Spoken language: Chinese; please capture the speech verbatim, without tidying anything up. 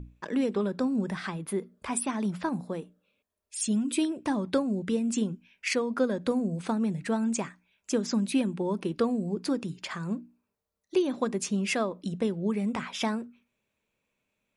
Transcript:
掠夺了东吴的孩子，他下令放回。行军到东吴边境，收割了东吴方面的庄稼，就送绢帛给东吴做抵偿。猎获的禽兽已被吴人打伤，